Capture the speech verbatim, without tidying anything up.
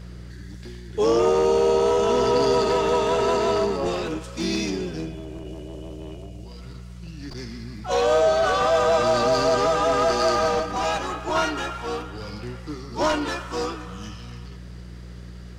Wonderful, wonderful.